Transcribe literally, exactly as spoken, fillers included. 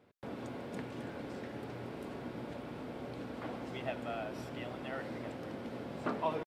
We have uh, scale in there. Or do we have...